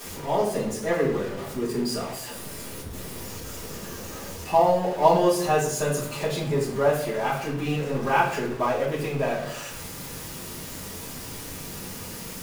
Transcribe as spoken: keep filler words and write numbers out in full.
all things, everywhere, with himself. Paul almost has a sense of catching his breath here after being enraptured by everything that